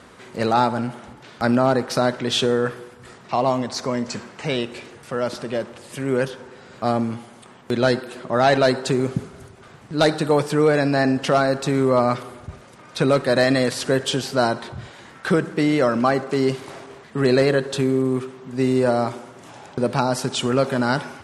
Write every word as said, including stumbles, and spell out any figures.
eleven. I'm not exactly sure how long it's going to take for us to get through it. Um, we'd like, or I'd like to, like to go through it and then try to uh, to look at any scriptures that could be or might be related to the uh, the passage we're looking at.